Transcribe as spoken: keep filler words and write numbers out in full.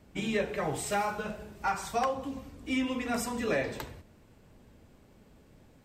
Via, calçada, asfalto e iluminação de L E D.